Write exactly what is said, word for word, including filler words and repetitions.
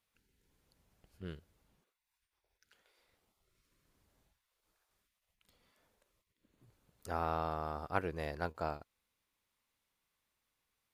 うん。あー、あるね。なんか、